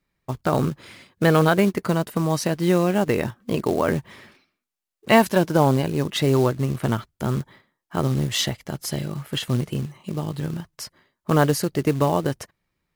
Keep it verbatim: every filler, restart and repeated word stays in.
prata om. Men hon hade inte kunnat förmå sig att göra det igår. Efter att Daniel gjort sig i ordning för natten hade hon ursäktat sig och försvunnit in i badrummet. Hon hade suttit i badet